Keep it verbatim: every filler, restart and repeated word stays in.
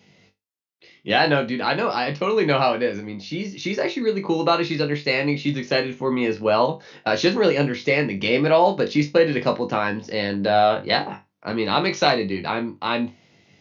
Yeah, no, dude, I know I totally know how it is. I mean, she's she's actually really cool about it. She's understanding. She's excited for me as well. Uh, she doesn't really understand the game at all, but she's played it a couple times, and uh, yeah, I mean, I'm excited, dude. I'm I'm